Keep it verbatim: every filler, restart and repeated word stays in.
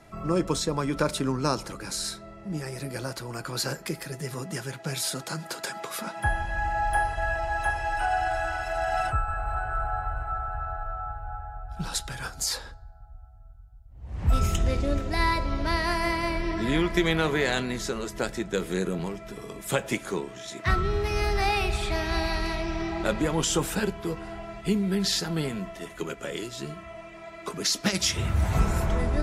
Noi possiamo aiutarci l'un l'altro, Gus. Mi hai regalato una cosa che credevo di aver perso tanto tempo fa. La speranza. Gli ultimi nove anni sono stati davvero molto faticosi. Abbiamo sofferto immensamente come paese, come specie.